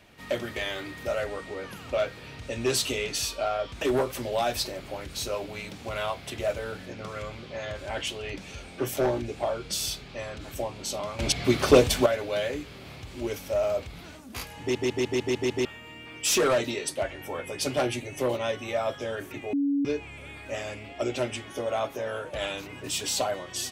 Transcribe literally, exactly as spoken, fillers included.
every band that I work with, but in this case, uh, they work from a live standpoint, so we went out together in the room and actually performed the parts and performed the songs. We clicked right away with uh, be, be, be, be, be, be, share ideas back and forth. Like sometimes you can throw an idea out there and people with it, and other times you can throw it out there and it's just silence.